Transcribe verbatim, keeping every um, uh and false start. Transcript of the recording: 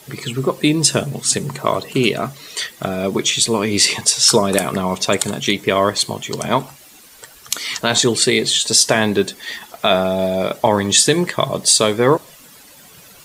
because we've got the internal SIM card here, uh, which is a lot easier to slide out now I've taken that G P R S module out. And as you'll see, it's just a standard uh, orange SIM card. So there are